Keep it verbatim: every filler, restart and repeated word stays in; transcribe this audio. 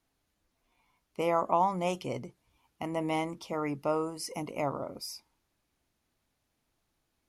They are all naked, and the men carry bows and arrows.